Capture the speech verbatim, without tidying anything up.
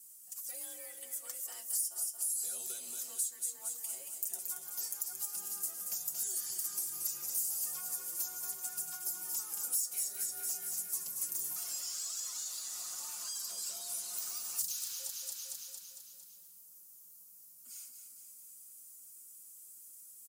three hundred forty-five subs. Build and then closer to one K. I'm scared. Oh God.